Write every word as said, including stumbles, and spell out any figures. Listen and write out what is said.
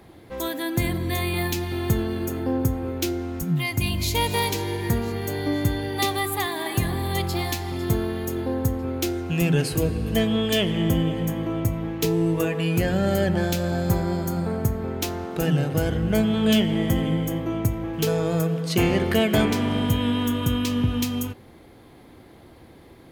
നിറസ്വപ്നങ്ങൾ പൂവണിയാനാ പല വർണ്ണങ്ങൾ നാം ചേർക്കണം.